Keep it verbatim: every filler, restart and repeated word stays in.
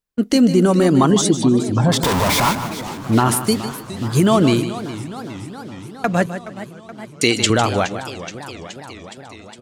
अंतिम दिनों में मनुष्य की भ्रष्ट दशा, नास्तिक घिनौनी से जुड़ा हुआ है।